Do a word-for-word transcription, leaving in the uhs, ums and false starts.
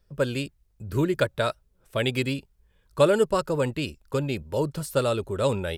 పల్లి, ధూళికట్ట, ఫణిగిరి, కొలనుపాక వంటి కొన్ని బౌద్ధ స్థలాలు కూడా ఉన్నాయి.